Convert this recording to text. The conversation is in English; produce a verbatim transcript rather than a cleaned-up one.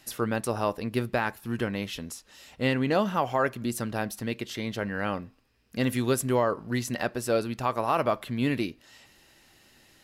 for mental health and give back through donations. And we know how hard it can be sometimes to make a change on your own. And if you listen to our recent episodes, we talk a lot about community.